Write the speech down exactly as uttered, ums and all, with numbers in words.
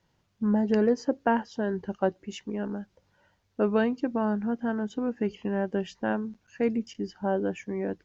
مجالس بحث و انتقاد پیش می‌آمد و با اینکه با آنها تناسب فکری نداشتم، خیلی چیزها ازشون یاد